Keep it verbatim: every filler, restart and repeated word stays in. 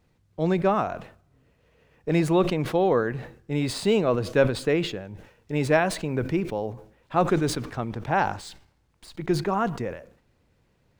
Only God. And he's looking forward, and he's seeing all this devastation, and he's asking the people, how could this have come to pass? It's because God did it.